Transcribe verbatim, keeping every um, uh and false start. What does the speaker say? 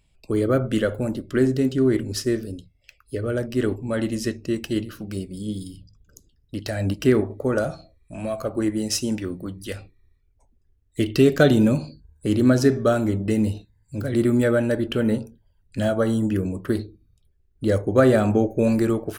we yababbirako nti Pulezidenti Yoweri Museveni yabalagira okumaliriza etteeka erifuga ebiyiiye litandike okukola mu mwaka gw'ebyensimbi ogujja. Etteeka lino erimaze ebbanga eddene nga lirumya bannabitone n'abayimbi omutwe lya kubayamba okwongera okufu